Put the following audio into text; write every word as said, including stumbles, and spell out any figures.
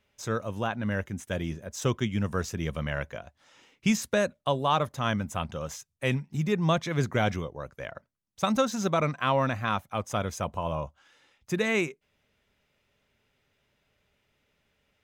of Latin American Studies at Soka University of America. He spent a lot of time in Santos, and he did much of his graduate work there. Santos is about an hour and a half outside of Sao Paulo. Today,